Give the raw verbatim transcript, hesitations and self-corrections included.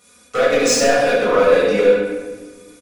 Do I reckon the staff had the right idea?